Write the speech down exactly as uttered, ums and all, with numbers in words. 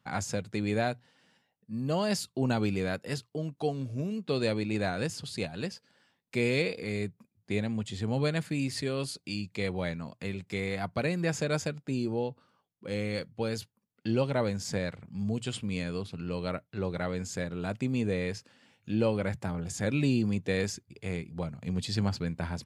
asertividad no es una habilidad, es un conjunto de habilidades sociales que eh, tienen muchísimos beneficios y que, bueno, el que aprende a ser asertivo, eh, pues logra vencer muchos miedos, logra, logra vencer la timidez, logra establecer límites, eh, bueno, y muchísimas ventajas